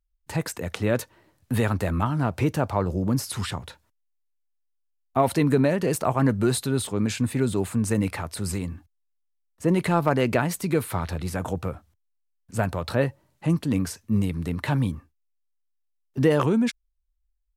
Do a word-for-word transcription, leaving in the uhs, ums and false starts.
Text erklärt, während der Maler Peter Paul Rubens zuschaut. Auf dem Gemälde ist auch eine Büste des römischen Philosophen Seneca zu sehen. Seneca war der geistige Vater dieser Gruppe. Sein Porträt hängt links neben dem Kamin. Der römische